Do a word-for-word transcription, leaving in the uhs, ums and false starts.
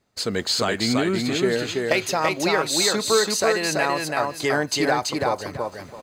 Some exciting, Some exciting news, news to share. To share. Hey, Tom, hey, Tom we are we super, super excited, excited to announce our Guaranteed Opera program. program.